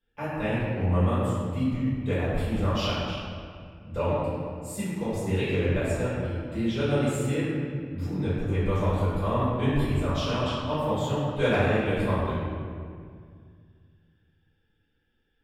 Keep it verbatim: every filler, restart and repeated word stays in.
atteindre au moment du début de la prise en charge. Donc, si vous considérez que le patient est déjà dans les cibles, vous ne pouvez pas entreprendre une prise en charge en fonction de la règle trente-deux.